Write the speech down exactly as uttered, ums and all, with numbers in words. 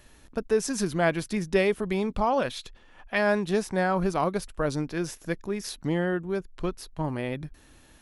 But this is His Majesty's day for being polished, and just now his august present is thickly smeared with Putz pomade.